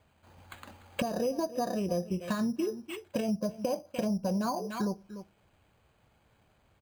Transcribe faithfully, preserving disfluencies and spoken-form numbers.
Carrer de Carreres i Santi, trenta-set trenta-nou, Luc.